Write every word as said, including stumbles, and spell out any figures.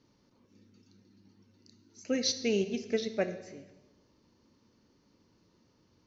слышь ты иди скажи полиции